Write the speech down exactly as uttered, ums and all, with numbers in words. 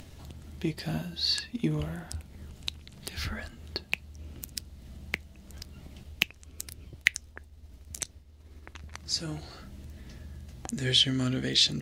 because you are different. So, there's your motivation